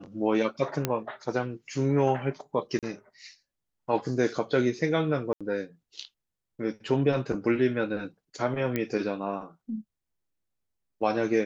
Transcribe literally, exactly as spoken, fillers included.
뭐 약 같은 건 가장 중요할 것 같긴 해. 아, 근데 갑자기 생각난 건데, 그 좀비한테 물리면은 감염이 되잖아. 음. 만약에